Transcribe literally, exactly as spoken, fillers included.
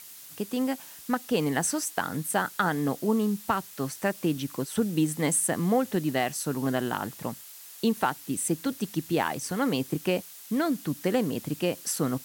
marketing, ma che nella sostanza hanno un impatto strategico sul business molto diverso l'uno dall'altro. Infatti, se tutti i K P I sono metriche, non tutte le metriche sono